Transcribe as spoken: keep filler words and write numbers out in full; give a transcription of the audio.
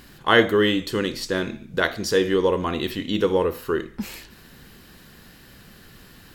I agree to an extent that can save you a lot of money if you eat a lot of fruit.